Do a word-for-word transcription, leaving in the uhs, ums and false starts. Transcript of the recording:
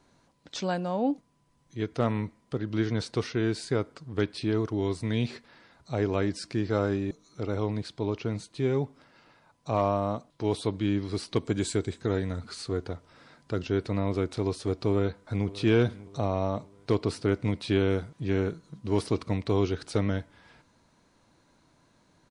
členov. Je tam približne stošesťdesiat vetiev rôznych, aj laických, aj reholných spoločenstiev a pôsobí v stopäťdesiatich krajinách sveta. Takže je to naozaj celosvetové hnutie a toto stretnutie je dôsledkom toho, že chceme